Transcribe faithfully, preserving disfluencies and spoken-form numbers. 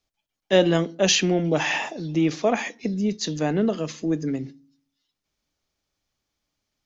Ala acmumeḥ d yifṛeḥ i d-yettbanen ɣef wudem-im.